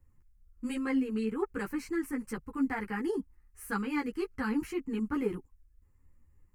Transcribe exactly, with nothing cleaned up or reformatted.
మిమ్మల్ని మీరు ప్రొఫెషనల్స్ అని చెప్పుకుంటారు కానీ సమయానికి టైంషీట్ నింపలేరు.